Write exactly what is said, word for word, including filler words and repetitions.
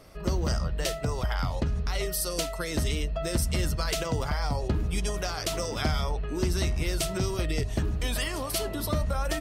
Well, that know-how. I am so crazy. This is my know-how. You do not know how. Weezy is doing it. Is he also do something about it?